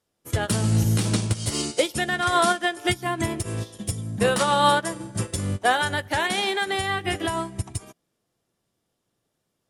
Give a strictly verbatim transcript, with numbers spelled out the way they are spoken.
Ich bin ein ordentlicher Mensch geworden, daran hat keiner mehr geglaubt.